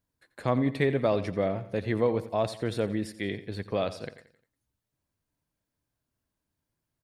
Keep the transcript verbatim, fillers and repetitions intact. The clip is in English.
Commutative algebra that he wrote with Oskar Zariski is a classic.